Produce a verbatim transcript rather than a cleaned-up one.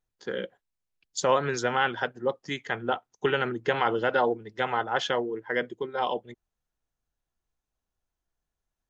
سواء من زمان لحد دلوقتي كان لا كلنا بنتجمع الغداء او بنتجمع العشاء والحاجات دي كلها او